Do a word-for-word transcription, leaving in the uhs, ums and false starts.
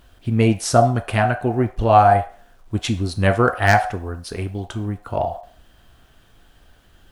He made some mechanical reply which he was never afterwards able to recall.